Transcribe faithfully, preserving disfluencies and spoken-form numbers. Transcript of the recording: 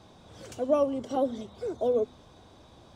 a roly-poly or a